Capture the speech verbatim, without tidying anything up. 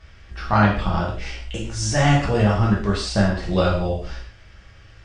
tripod exactly one hundred percent level